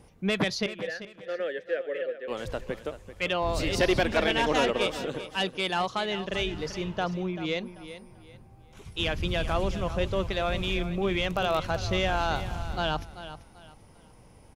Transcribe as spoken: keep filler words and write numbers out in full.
me perseguirán. No, no, yo estoy de acuerdo contigo en este aspecto. Pero sin ser hipercarry ninguno de los dos. Al que la hoja del rey le sienta muy bien. Y al fin y al cabo es un objeto que le va a venir muy bien para bajarse a, a la...